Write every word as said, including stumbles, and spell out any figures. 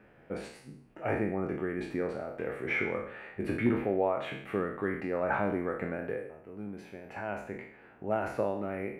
I think one of the greatest deals out there for sure. It's a beautiful watch for a great deal. I highly recommend it. The lume is fantastic, lasts all night.